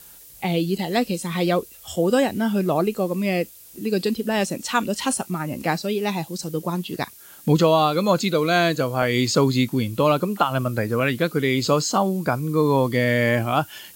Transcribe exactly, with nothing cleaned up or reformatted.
誒議題咧，其實係有好多人啦去攞呢個咁嘅呢個津貼咧，有成差唔多七十萬人㗎，所以咧係好受到關注㗎。冇錯啊，咁我知道咧就係數字固然多啦，咁但係問題就係咧，而家佢哋所收緊嗰個嘅嚇